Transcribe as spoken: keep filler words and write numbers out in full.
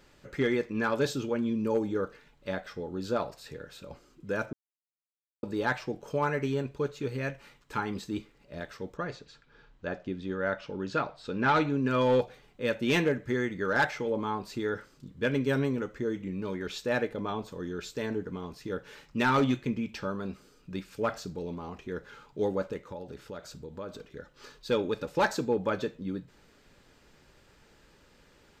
period. Now this is when you know your actual results here. So that the actual quantity inputs you had times the actual prices. That gives you your actual results. So now you know at the end of the period your actual amounts here. Then again in a period you know your static amounts or your standard amounts here. Now you can determine the flexible amount here, or what they call the flexible budget here. So with the flexible budget, you would